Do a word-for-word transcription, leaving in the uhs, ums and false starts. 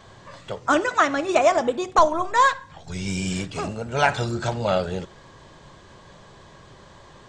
Trời. Ở nước ngoài mà như vậy là bị đi tù luôn đó. Ôi, chuyện ừ. lá thư không mà.